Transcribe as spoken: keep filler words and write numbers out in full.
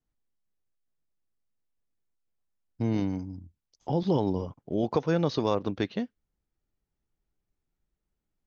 Hmm. Allah Allah. O kafaya nasıl vardın peki?